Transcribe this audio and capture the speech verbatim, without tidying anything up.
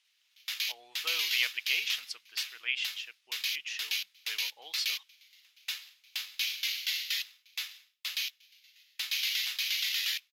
Although the obligations of this relationship were mutual, they were also